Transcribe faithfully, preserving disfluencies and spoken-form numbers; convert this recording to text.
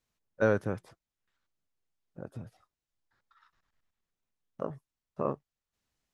Evet, evet. Evet, evet. Tamam. Tamam.